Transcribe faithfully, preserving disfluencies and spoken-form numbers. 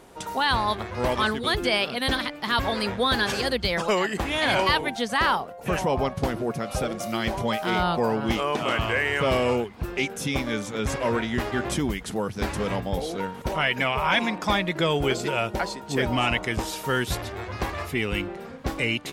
twelve on one day and then have only one on the other day or whatever. Oh, yeah. And it averages out. First of all, one point four times seven is nine point eight oh, for a week. Oh, my damn. So eighteen is, is already, you're, you're two weeks worth into it almost there. All right, no, I'm inclined to go with, uh, with Monica's first feeling, eight.